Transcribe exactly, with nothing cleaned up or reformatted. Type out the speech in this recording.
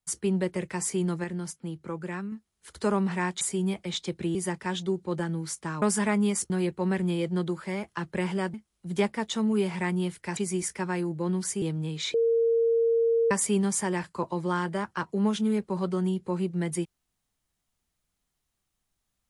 Spinbetter Casino vernostný program, v ktorom hráč síne ešte príde za každú podanú stav. Rozhranie sno je pomerne jednoduché a prehľad, vďaka čomu je hranie v kasíne získavajú bonusy jemnejšie. Kasíno sa ľahko ovláda a umožňuje pohodlný pohyb medzi